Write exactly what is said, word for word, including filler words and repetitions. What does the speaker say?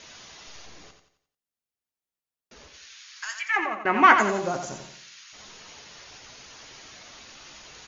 А тебя можно матом ругаться.